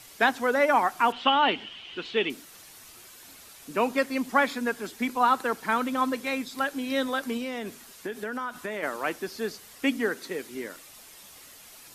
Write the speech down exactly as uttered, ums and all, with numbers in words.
That's where they are, outside the city. Don't get the impression that there's people out there pounding on the gates, let me in, let me in. They're not there, right? This is figurative here.